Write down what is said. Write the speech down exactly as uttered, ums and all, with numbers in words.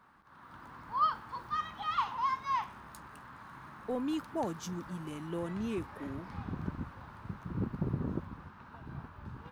Omi pọ̀ ju ilẹ̀ lọ ní Èkó.